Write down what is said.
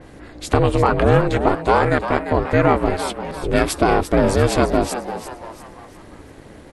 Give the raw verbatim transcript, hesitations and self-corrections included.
Estamos numa grande batalha para conter o avanço desta presença das